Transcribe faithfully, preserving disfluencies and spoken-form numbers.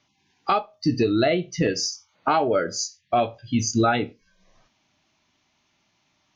up to the latest hours of his life.